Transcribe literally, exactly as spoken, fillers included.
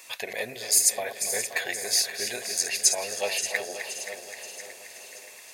Nach dem Ende des Zweiten Weltkrieges bildeten sich zahlreiche Gruppen.